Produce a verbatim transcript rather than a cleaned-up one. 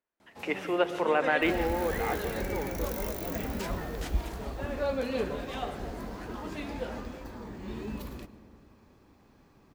Que sudas por la nariz.